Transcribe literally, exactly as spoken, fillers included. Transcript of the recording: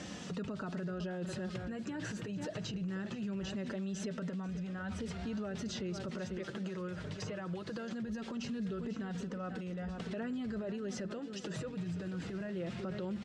ТПК продолжаются. На днях состоится очередная приемочная комиссия по домам двенадцать и двадцать шесть по проспекту Героев. Все работы должны быть закончены до пятнадцатого апреля. Ранее говорилось о том, что все будет сдано в феврале. Потом